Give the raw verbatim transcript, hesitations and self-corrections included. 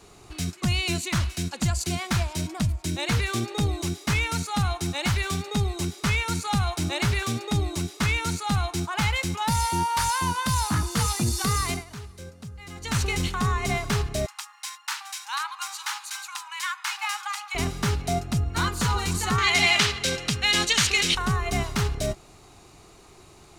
Please you, I just can't get enough. And if you move real slow, and if you move real slow, and if you move real slow, I let it flow. I'm so excited, and I just can't hide it. I'm about to lose control, and I think I like it. I'm so excited, and I just can't hide it.